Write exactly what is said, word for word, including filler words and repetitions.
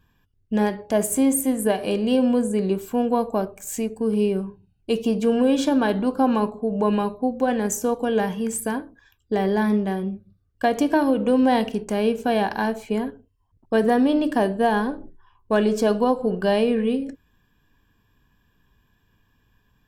na taasisi za elimu zilifungwa kwa siku hiyo, ikijumuisha maduka makubwa makubwa na soko la hisa la London. Katika huduma ya kitaifa ya afya, wadhamini kadhaa walichagua kugairi